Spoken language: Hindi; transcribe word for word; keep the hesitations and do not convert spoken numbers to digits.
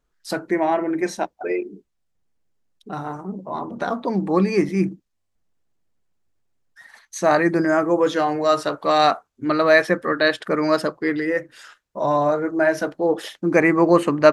शक्तिमान बन के सारे। हाँ हाँ, बताओ तुम बोलिए जी। सारी दुनिया को बचाऊंगा सबका, मतलब ऐसे प्रोटेस्ट करूंगा सबके लिए। और मैं सबको, गरीबों को सुविधा